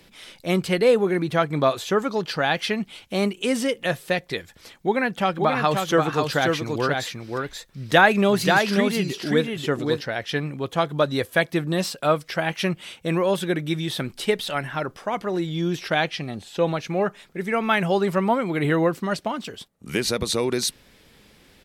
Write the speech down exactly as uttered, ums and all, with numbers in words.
And today we're going to be talking about cervical traction and is it effective? We're going to talk about how, talk cervical, about how traction cervical traction works, diagnoses, diagnoses treated, treated with cervical with, traction. We'll talk about the effectiveness of traction, and we're also going to give you some tips on how to properly use traction and so much more. But if you don't mind holding for a moment, we're going to hear a word from our sponsors. This episode is